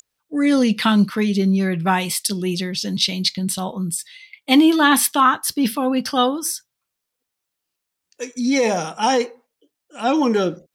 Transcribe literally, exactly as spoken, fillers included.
really concrete in your advice to leaders and change consultants. Any last thoughts before we close? Yeah, I I want to